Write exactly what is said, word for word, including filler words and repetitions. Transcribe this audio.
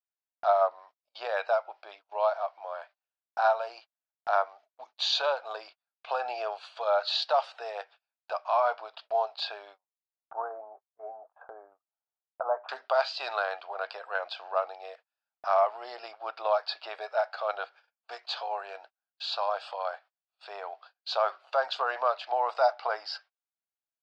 Um, yeah, that would be right up my alley. Um, certainly plenty of uh, stuff there that I would want to bring into Electric Bastion Land when I get round to running it. I really would like to give it that kind of Victorian sci-fi feel. So thanks very much. More of that, please.